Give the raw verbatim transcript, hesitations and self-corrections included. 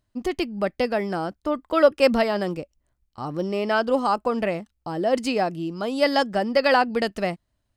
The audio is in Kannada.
ಸಿಂಥೆಟಿಕ್ ಬಟ್ಟೆಗಳ್ನ ತೊಟ್ಕೊಳಕ್ಕೇ ಭಯ ನಂಗೆ. ಅವನ್ನೇನಾದ್ರೂ ಹಾಕೊಂಡ್ರೆ ಅಲರ್ಜಿಯಾಗಿ ಮೈಯೆಲ್ಲ ಗಂದೆಗಳಾಗ್ಬಿಡತ್ವೆ.